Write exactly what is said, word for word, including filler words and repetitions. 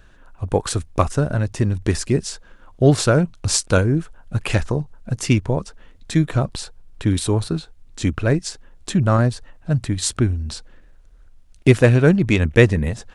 a box of butter and a tin of biscuits, also a stove, a kettle, a teapot, two cups, two saucers, two plates, two knives and two spoons. If there had only been a bed in it,